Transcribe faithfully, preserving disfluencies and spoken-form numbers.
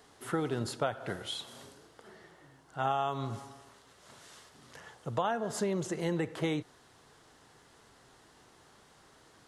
fruit inspectors. Um, the Bible seems to indicate